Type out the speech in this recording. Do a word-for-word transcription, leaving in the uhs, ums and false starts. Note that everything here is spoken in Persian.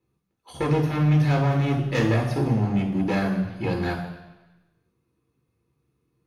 خودتان می‌توانید علت عمومی بودن یا نه